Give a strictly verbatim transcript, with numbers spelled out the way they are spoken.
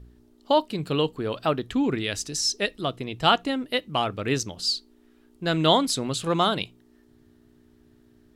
Hoc in colloquio audituri estis et latinitatem et barbarismos. Nem non sumus Romani.